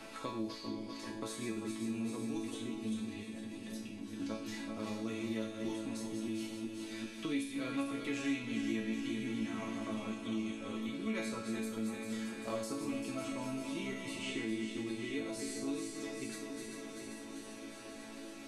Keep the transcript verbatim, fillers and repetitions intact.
хорошую последовательную работу с людьми, лагеря космоса. То есть на протяжении июня и июля, соответственно, сотрудники нашего музея посещали эти лагеря с